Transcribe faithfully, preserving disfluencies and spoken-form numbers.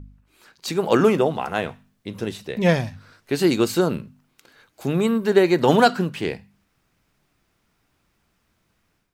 지금 언론이 너무 많아요. 인터넷 시대. 예. 그래서 이것은 국민들에게 너무나 큰 피해.